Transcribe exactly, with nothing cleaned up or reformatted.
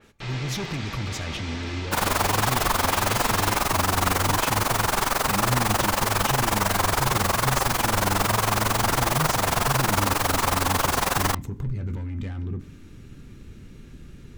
We will still think the conversation really uh, probably have the volume down a little.